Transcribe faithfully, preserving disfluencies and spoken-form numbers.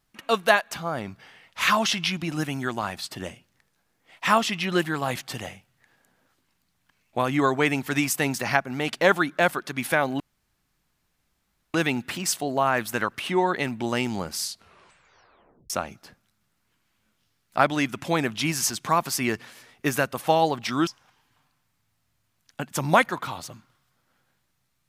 of that time, how should you be living your lives today? How should you live your life today? While you are waiting for these things to happen, make every effort to be found living peaceful lives that are pure and blameless in sight. I believe the point of Jesus' prophecy is that the fall of Jerusalem, it's a microcosm